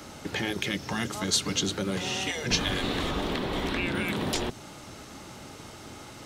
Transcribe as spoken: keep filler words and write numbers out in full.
Pancake breakfast, which has been a huge hit.